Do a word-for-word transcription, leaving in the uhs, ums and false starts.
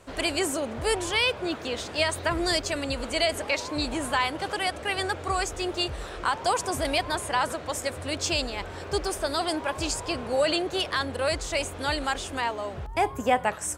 Привезут бюджетники ж. И основное, чем они выделяются, конечно, не дизайн, который откровенно простенький, а то, что заметно сразу после включения. Тут установлен практически голенький Android шесть ноль Marshmallow. Это я так